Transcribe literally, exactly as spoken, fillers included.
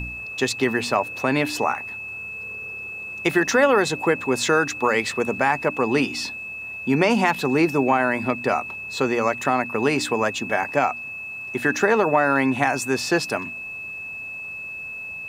Just give yourself plenty of slack. If your trailer is equipped with surge brakes with a backup release, you may have to leave the wiring hooked up, so the electronic release will let you back up. If your trailer wiring has this system,